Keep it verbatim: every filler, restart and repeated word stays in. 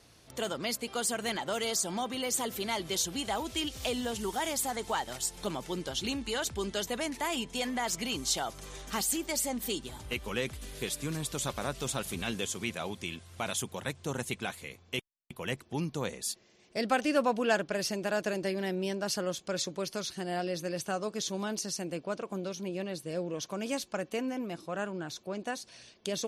Electrodomésticos, ordenadores o móviles al final de su vida útil en los lugares adecuados, como puntos limpios, puntos de venta y tiendas Green Shop. Así de sencillo. Ecolec gestiona estos aparatos al final de su vida útil para su correcto reciclaje. ecolec punto es. El Partido Popular presentará treinta y una enmiendas a los presupuestos generales del Estado que suman sesenta y cuatro coma dos millones de euros. Con ellas pretenden mejorar unas cuentas que a su